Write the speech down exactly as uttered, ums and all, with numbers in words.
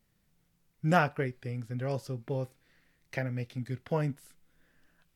not great things, and they're also both kind of making good points.